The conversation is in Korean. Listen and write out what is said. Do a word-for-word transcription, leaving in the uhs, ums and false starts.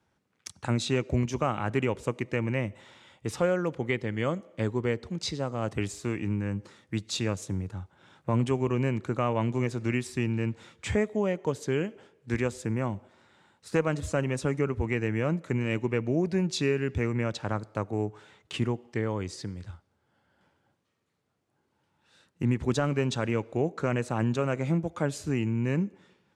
당시에 공주가 아들이 없었기 때문에 서열로 보게 되면 애굽의 통치자가 될 수 있는 위치였습니다. 왕족으로는 그가 왕궁에서 누릴 수 있는 최고의 것을 누렸으며, 스데반 집사님의 설교를 보게 되면 그는 애굽의 모든 지혜를 배우며 자랐다고 기록되어 있습니다. 이미 보장된 자리였고 그 안에서 안전하게 행복할 수 있는